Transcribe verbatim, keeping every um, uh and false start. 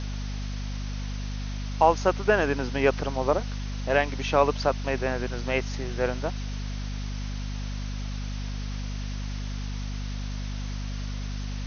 Al satı denediniz mi yatırım olarak? Herhangi bir şey alıp satmayı denediniz mi Etsy üzerinden?